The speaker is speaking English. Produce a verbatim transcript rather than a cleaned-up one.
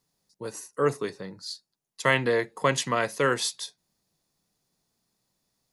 with earthly things, trying to quench my thirst